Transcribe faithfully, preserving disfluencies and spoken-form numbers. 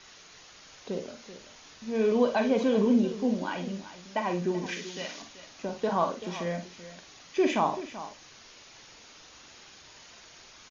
对的，对的，就是如果而且就是如果你父母啊已经大于这五十岁了，这最好就是至少。